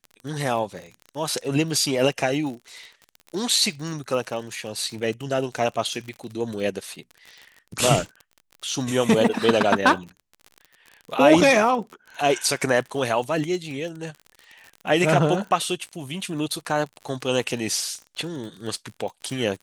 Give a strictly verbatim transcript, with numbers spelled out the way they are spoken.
Um real, velho. Nossa, eu lembro assim, ela caiu. Um segundo que ela caiu no chão, assim, velho. Do nada um cara passou e bicudou a moeda, filho. Mano, sumiu a moeda no meio da galera, mano. Aí, um real. Aí, só que na época um real valia dinheiro, né? Aí daqui a uhum. pouco passou tipo vinte minutos o cara comprando aqueles. Tinha um, umas pipoquinhas